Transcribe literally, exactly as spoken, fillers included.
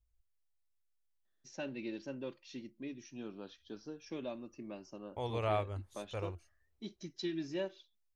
Sen de gelirsen dört kişi gitmeyi düşünüyoruz açıkçası. Şöyle anlatayım ben sana Olur rotayı abi, ilk süper başta. olur. İlk gideceğimiz yer